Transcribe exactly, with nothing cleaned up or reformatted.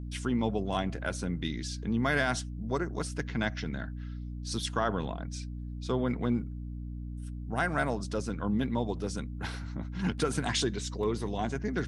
free mobile line to S M Bs. And you might ask, what what's the connection there? Subscriber lines. So when when Ryan Reynolds doesn't, or Mint Mobile doesn't doesn't actually disclose their lines, I think there's